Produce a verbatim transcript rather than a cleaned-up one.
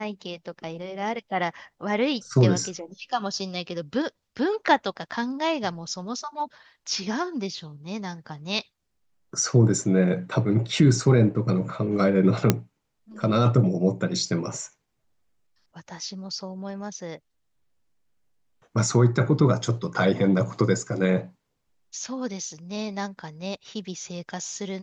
背景とかいろいろあるから悪いってわけそうです。じゃないかもしれないけど、ぶ、文化とか考えがもうそもそも違うんでしょうね、なんかね。そうですね。多分旧ソ連とかの考えなのうん、かなとも思ったりしてます。私もそう思います。まあそういったことがちょっと大変なことですかね。そうですね。なんかね、日々生活する